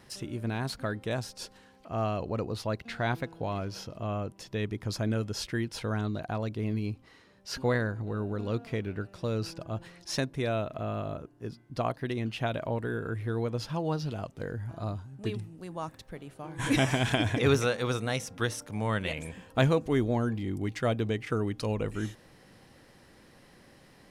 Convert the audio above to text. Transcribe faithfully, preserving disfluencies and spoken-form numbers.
to even ask our guests uh, what it was like traffic-wise uh, today, because I know the streets around the Allegheny Square where we're located are closed. Uh, Cynthia uh, is, Doherty and Chad Elder are here with us. How was it out there? Uh, we we walked pretty far. It was a it was a nice brisk morning. Yes. I hope we warned you. We tried to make sure we told every